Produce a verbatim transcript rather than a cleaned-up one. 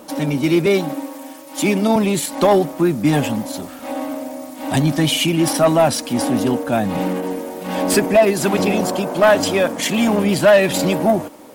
окнами деревень тянулись толпы беженцев. Они тащили салазки с узелками, цепляясь за материнские платья, шли, увязая в снегу,